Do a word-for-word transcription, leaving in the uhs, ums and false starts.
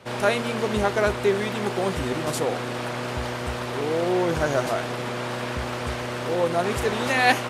タイミングを見計らってウィリムコンをひねりましょう。おーい、はいはいはい。おー、波来てる、いいね。